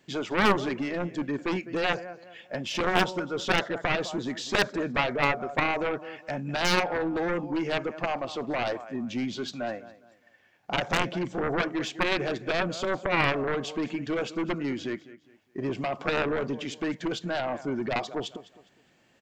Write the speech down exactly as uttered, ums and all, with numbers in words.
Jesus rose again to defeat death and show us that the sacrifice was accepted by God the Father. And now, O Lord, we have the promise of life in Jesus' name. I thank you for what your Spirit has done so far, Lord, speaking to us through the music. It is my prayer, Lord, that you speak to us now through the gospel story.